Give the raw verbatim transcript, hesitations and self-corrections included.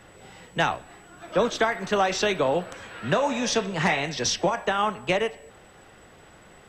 Now, don't start until I say go. No use of hands. Just squat down, get it.